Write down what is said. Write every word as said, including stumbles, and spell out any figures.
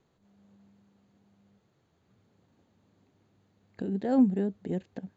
когда умрет берта